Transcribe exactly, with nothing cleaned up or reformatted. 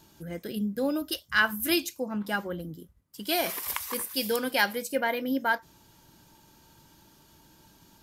है, तो इन दोनों के एवरेज को हम क्या बोलेंगे, ठीक है। तो इसके दोनों के एवरेज के बारे में ही बात